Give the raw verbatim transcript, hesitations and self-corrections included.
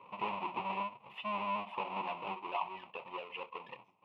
Bande de données finalement formé la base de l'armée impériale japonaise.